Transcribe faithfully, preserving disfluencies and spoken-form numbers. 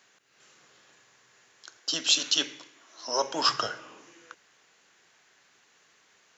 типси тип хлопушка